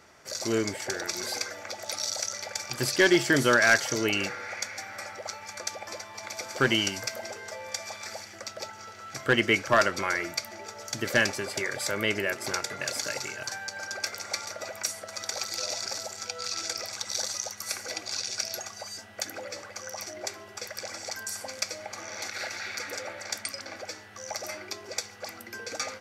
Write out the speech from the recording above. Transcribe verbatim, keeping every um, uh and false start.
Gloom shrooms. The Skody shrooms are actually pretty, a pretty big part of my defenses here, so maybe that's not the best idea.